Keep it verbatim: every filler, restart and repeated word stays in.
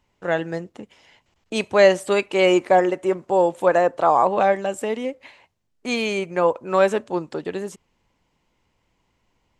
realmente. Y pues tuve que dedicarle tiempo fuera de trabajo a ver la serie y no, no es el punto. Yo necesito